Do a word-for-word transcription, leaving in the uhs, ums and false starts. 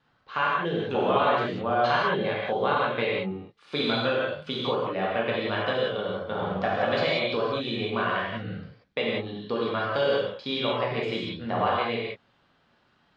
พาร์ทหนึ่งผมว่าถึงว่าพาร์ทหนึ่งเนี่ยผมว่ามันเป็นฟรีมาเตอร์ฟรีกดอยู่แล้วมันเป็นรีมาสเตอร์เออเออแต่แต่ไม่ใช่ตัวที่รีเมคมาเป็นตัวรีมาสเตอร์ที่ลงให้ พี ซี แต่ว่าใน